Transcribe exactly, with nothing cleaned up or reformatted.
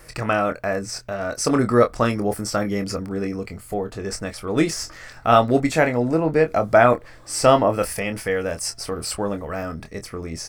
to come out. As uh, someone who grew up playing the Wolfenstein games, I'm really looking forward to this next release. Um, we'll be chatting a little bit about some of the fanfare that's sort of swirling around its release